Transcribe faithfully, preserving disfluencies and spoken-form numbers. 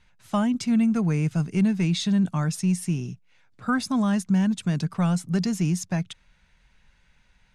fine-tuning the wave of innovation in R C C, personalized management across the disease spectrum.